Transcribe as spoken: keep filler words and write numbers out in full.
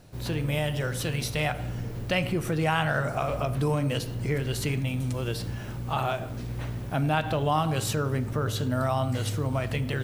City manager, city staff, thank you for the honor of, of doing this here this evening with us. Uh, I'm not the longest serving person around this room. I think there's